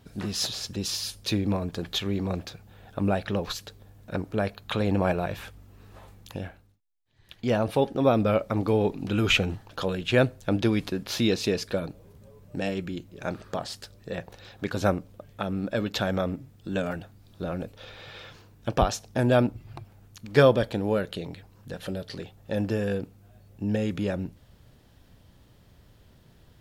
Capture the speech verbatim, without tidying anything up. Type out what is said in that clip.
This this two month and three month, I'm like lost. I'm like clean my life. Yeah. Yeah, on fourth November, I'm go Delusion College, yeah? I'm doing the C S C S gun. Maybe I'm passed, yeah. Because I'm, I'm every time I'm learn, learn it. I'm passed. And I'm go back and working, definitely. And uh, maybe I'm